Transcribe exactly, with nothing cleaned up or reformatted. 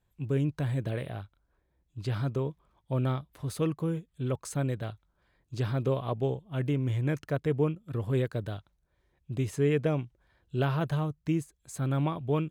ᱵᱟᱹᱧ ᱛᱟᱦᱮᱸ ᱫᱟᱲᱮᱭᱟᱜᱼᱟ ᱡᱟᱦᱟᱸ ᱫᱚ ᱚᱱᱟ ᱯᱷᱚᱥᱚᱞ ᱠᱚᱭ ᱞᱚᱠᱥᱟᱱ ᱮᱫᱟ ᱡᱟᱦᱟᱸ ᱫᱚ ᱟᱵᱚ ᱟᱹᱰᱤ ᱢᱤᱱᱦᱟᱹᱛ ᱠᱟᱛᱮ ᱵᱚᱱ ᱨᱚᱦᱚᱭ ᱟᱠᱟᱫᱟ ᱾ ᱫᱤᱥᱟᱹᱭᱮᱫᱟᱢ ᱞᱟᱦᱟ ᱫᱷᱟᱣ ᱛᱤᱥ ᱥᱟᱱᱟᱢᱟᱜ ᱵᱚᱱ